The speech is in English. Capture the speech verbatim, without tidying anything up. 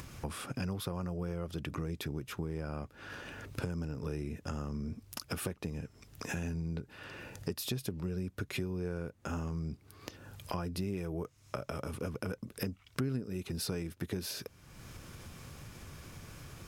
and also unaware of the degree to which we are permanently um, affecting it. And it's just a really peculiar um, idea, of, of, of, of, and brilliantly conceived, because